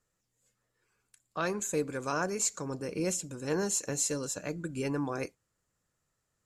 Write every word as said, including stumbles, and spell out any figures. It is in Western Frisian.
Ein febrewaris komme de earste bewenners en sille se ek begjinne mei